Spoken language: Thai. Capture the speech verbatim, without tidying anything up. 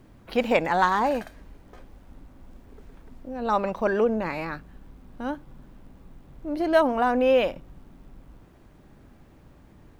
คิดเห็นอะไรเราเป็นคนรุ่นไหนอ่ะฮะไม่ใช่เรื่องของเรานี่